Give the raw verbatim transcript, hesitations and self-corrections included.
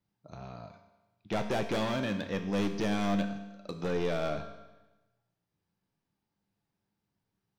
uh, got that going and, and laid down the uh,